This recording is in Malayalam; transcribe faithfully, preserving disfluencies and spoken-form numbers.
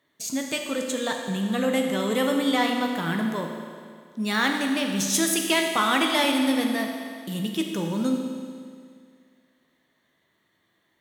പ്രശ്നത്തെക്കുറിച്ചുള്ള നിങ്ങളുടെ ഗൗരവമില്ലായ്മ കാണുമ്പോ ഞാൻ നിന്നെ വിശ്വസിക്കാൻ പാടില്ലായിരുന്നുവെന്ന് എനിക്ക് തോന്നുന്നു.